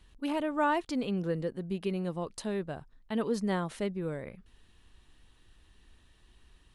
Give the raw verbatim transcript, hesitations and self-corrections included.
We had arrived in England at the beginning of October, and it was now February.